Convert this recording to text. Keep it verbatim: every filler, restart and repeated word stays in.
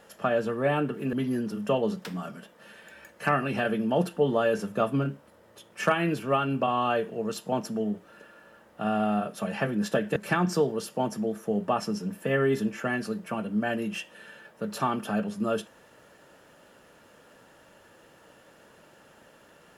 Payers around in the millions of dollars at the moment, currently having multiple layers of government, trains run by or responsible, uh, sorry, having the state council responsible for buses and ferries, and Translink trying to manage the timetables and those.